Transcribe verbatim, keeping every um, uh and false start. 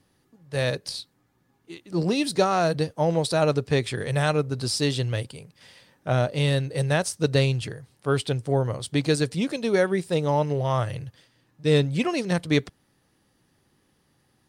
that leaves God almost out of the picture and out of the decision-making. Uh, and, and that's the danger, first and foremost, because if you can do everything online, then you don't even have to be a